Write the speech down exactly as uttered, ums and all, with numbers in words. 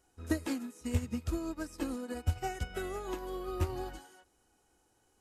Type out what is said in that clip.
तो इनसे भी खूबसूरत है तू।